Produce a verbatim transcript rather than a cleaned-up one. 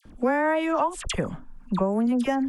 Where are you off to? Going again?